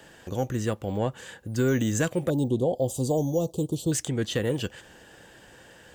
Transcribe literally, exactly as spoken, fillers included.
Grand plaisir pour moi de les accompagner dedans en faisant moi quelque chose qui me challenge.